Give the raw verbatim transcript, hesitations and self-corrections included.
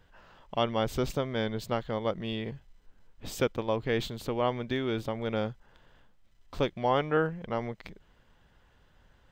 on my system, and it's not going to let me set the location. So what I'm going to do is I'm going to click monitor, and I'm going to